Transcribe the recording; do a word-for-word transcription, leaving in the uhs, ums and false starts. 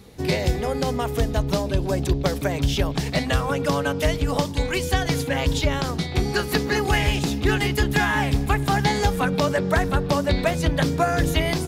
Okay, no, no, my friend, that's not the way to perfection. And now I'm gonna tell you how to reach satisfaction. The simple ways you need to try. Fight for the love, fight for the pride, fight for the passion that burns in.